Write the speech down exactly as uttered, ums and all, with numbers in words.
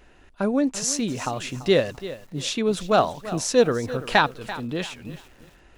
I went to see how she did, and she was well, considering her captive condition.